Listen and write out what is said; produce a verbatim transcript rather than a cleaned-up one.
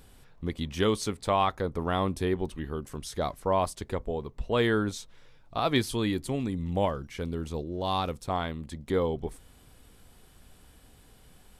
Mickey Joseph talk at the roundtables. We heard from Scott Frost, a couple of the players. Obviously, it's only March, and there's a lot of time to go before